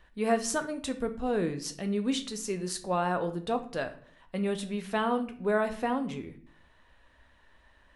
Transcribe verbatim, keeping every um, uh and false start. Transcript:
You have something to propose, and you wish to see the squire or the doctor, and you're to be found where I found you.